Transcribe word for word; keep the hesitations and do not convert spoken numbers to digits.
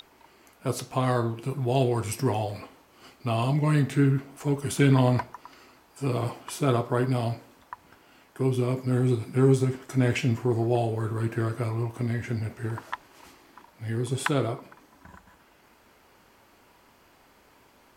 That's the power that wall wart is drawn. Now I'm going to focus in on the setup right now. Goes up, and there's a, there's a connection for the wall wart right there. I got a little connection up here. And here's the setup.